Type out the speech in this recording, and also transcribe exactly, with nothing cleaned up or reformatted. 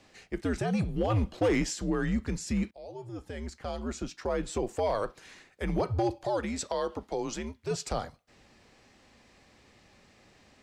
If there's any one place where you can see all of the things Congress has tried so far and what both parties are proposing this time.